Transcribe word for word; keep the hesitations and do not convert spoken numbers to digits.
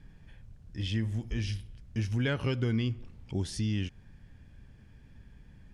J'ai, je, je voulais redonner aussi.